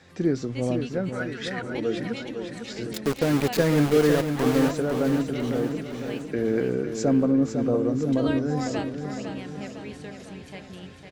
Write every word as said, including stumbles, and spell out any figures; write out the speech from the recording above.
bitiriyorsun falan diyeceğim. Böyle bir şey olabilir. Geçen, geçen gün böyle yaptım. Mesela ben ne durumdaydım? Ee, sen bana nasıl davrandın? Bana ne